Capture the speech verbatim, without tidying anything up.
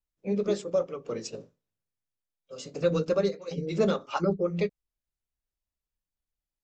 কিন্তু প্রায় super flop করেছে। তো সেক্ষেত্রে বলতে পারি এখন হিন্দিতে না ভালো কন্টেন্ট